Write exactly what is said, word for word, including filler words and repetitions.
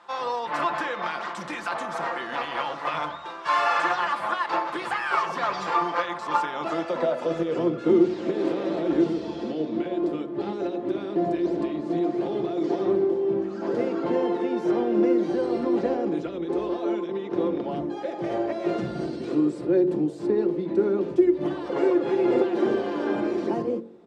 Entre tes mains, tous tes atouts sont réunis enfin. Tu as la frappe bizarre. Pour exaucer un peu, t'as qu'à frotter un peu les yeux. Mon maître Aladdin, tes désirs vont mal loin. Tes caprices sont mes heures n'ont jamais, jamais t'auras un ami comme moi. Je serai ton serviteur, tu